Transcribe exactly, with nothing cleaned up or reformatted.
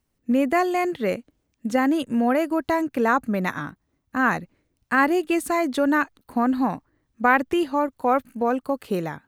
Netherlands ᱨᱮ ᱡᱟᱹᱱᱤᱡ ᱢᱚᱬᱮ ᱜᱚᱴᱟᱝ ᱠᱞᱟᱵ ᱢᱮᱱᱟᱜᱼᱟ ᱟᱨ ᱟᱨᱮ ᱜᱮᱥᱟᱭ ᱡᱚᱱᱟ ᱠᱷᱚᱱ ᱦᱚᱸ ᱵᱟᱹᱲᱛᱤ ᱦᱚᱲ ᱠᱚᱨᱯᱷᱵᱚᱞ ᱠᱚ ᱠᱷᱮᱞᱟ ᱾